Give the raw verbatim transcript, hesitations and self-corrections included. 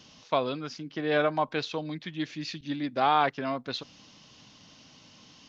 falando assim que ele era uma pessoa muito difícil de lidar, que ele era uma pessoa